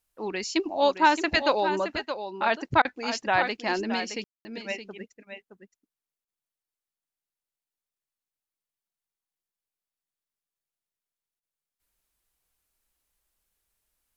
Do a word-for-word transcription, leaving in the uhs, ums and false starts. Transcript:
uğraşayım. O uğraşayım. felsefe de olmadı. Felsefe de olmadı. Artık farklı Artık işlerle farklı kendimi işlerle işe kendimi işe geliştirmeye çalıştım.